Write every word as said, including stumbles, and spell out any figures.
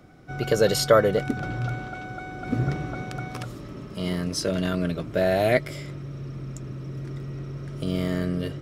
because I just started it. And so now I'm going to go back and